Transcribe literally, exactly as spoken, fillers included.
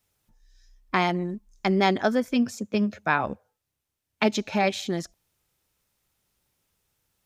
Um, and then other things to think about. Education is